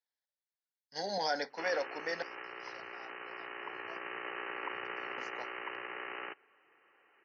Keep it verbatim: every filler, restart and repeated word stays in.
Ntumuhane kubera kumena idirishya. Ntabwo akunda kuryozwa.